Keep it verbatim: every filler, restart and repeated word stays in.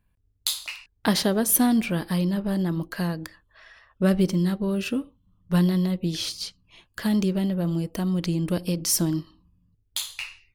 Ashaba Sandra aine abaana mukaaga, babiri n'aboojo, bana n'abaishiki kandi iba nibamweta Murindwa Edison.